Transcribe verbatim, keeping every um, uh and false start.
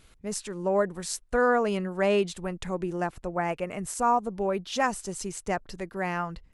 Mister Lord was thoroughly enraged when Toby left the wagon and saw the boy just as he stepped to the ground.